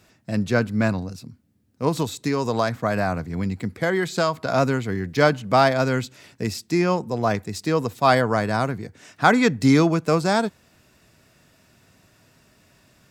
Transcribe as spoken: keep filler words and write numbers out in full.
and judgmentalism. Those will steal the life right out of you. When you compare yourself to others or you're judged by others, they steal the life. They steal the fire right out of you. How do you deal with those attitudes?